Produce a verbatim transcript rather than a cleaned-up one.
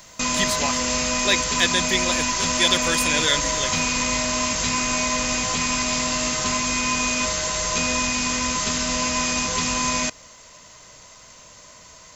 keeps walking, like, and then being like the other person, the other end, being like.